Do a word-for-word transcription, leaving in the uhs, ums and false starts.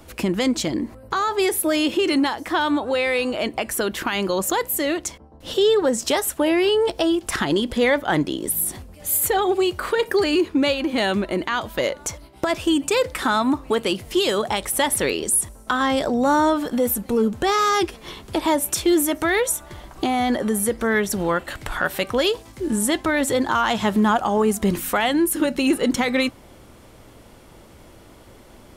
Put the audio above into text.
convention. Obviously, he did not come wearing an Exo Triangle sweatsuit. He was just wearing a tiny pair of undies. So we quickly made him an outfit. But he did come with a few accessories. I love this blue bag. It has two zippers, and the zippers work perfectly. Zippers and I have not always been friends with these integrity